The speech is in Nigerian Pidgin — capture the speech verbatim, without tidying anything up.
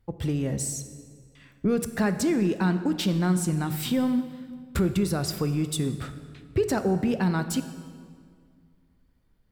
for players. Ruth Kadiri and Uche Nancy na film producers for YouTube. Peter Obi and Atiku